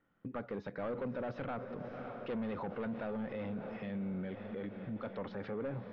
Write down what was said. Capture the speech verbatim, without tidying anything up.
que les acabo de contar hace rato, que me dejó plantado en, en el, el, un catorce de febrero.